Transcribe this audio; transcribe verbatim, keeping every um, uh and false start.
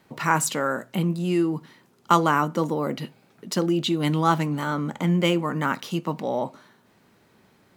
pastor and you allowed the Lord to lead you in loving them and they were not capable